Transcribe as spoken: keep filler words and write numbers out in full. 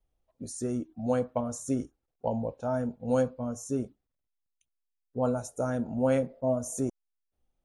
You say moins penser. One more time, moins penser. One last time, moins penser.